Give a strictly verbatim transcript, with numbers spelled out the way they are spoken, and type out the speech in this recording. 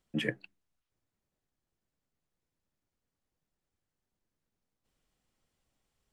bence.